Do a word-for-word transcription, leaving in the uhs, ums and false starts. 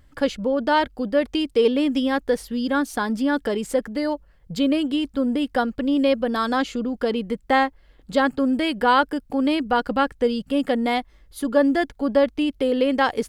खशबोदार कुदरती तेलें दियां तस्वीरां सांझियां करी सकदे ओ जि'नें गी तुं'दी कंपनी ने बनाना शुरू करी दित्ता ऐ, जां तुं'दे गाह्क कु'नें बक्ख बक्ख तरीकें कन्नै सुगंधत कुदरती तेलें दा